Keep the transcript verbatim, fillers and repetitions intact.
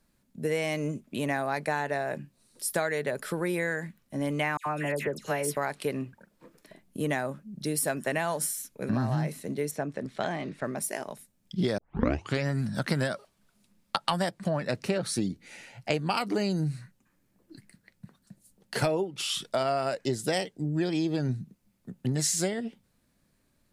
But then, you know, I got a, started a career, and then now I'm in a good place where I can, you know, do something else with mm-hmm. my life and do something fun for myself. Yeah. Okay. And, okay. Now, on that point, uh, Kelsey, a modeling coach, uh, is that really even necessary?